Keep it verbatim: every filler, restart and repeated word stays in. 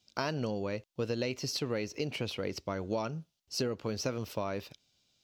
and Norway were the latest to raise interest rates by one, zero point seven five,